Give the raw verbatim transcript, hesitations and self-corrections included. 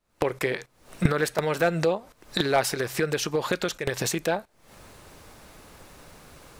porque no le estamos dando la selección de subobjetos que necesita